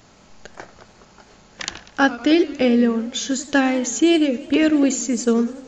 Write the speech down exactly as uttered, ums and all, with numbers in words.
отель элеон шестая серия первый сезон